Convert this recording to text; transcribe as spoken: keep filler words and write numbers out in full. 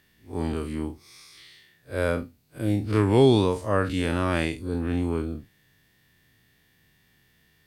point of view. Uh, I mean, the role of R D N I when renewable